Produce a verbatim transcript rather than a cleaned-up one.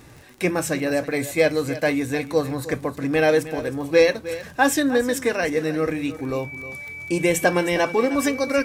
que más allá de apreciar los detalles del cosmos que por primera vez podemos ver, hacen memes que rayan en lo ridículo. Y de esta manera podemos encontrar